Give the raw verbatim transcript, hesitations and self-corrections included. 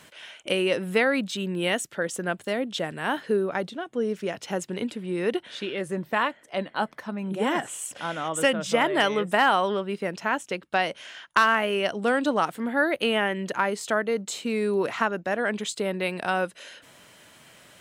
A very genius person up there, Jenna, who I do not believe yet has been interviewed. She is, in fact, an upcoming guest yes. on all the so social Jenna ladies. LaBelle will be fantastic, but I learned a lot from her, and I started to have a better understanding of